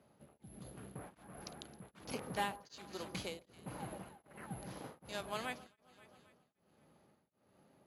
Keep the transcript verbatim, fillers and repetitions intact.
Take that, you little kid. You know, one of my